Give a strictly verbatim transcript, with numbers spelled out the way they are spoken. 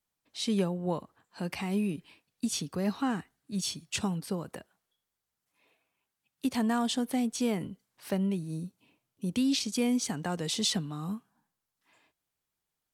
是由我和凯宇一起规划、一起创作的。一谈到说再见、分离，你第一时间想到的是什么？